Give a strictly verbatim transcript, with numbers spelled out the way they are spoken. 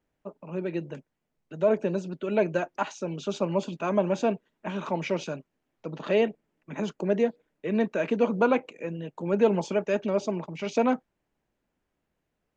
رهيبه جدا، لدرجه الناس بتقول لك ده احسن مسلسل مصري اتعمل مثلا اخر خمستاشر سنه. انت متخيل؟ من حيث الكوميديا، لان انت اكيد واخد بالك ان الكوميديا المصريه بتاعتنا مثلا من خمستاشر سنه